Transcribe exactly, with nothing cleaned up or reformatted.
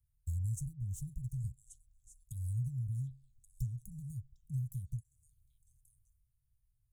മാനേജറെ ഭീഷണിപ്പെടുത്തണ്ട. അയാളുടെ മുറിയിൽ തോക്കുണ്ടെന്ന് ഞാൻ കേട്ടു.